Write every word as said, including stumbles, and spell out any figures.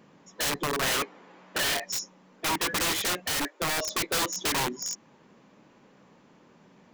Central Life, Text, Interpretation and Philosophical Studies.